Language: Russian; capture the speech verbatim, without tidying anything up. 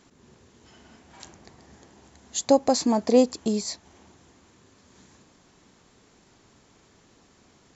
что посмотреть из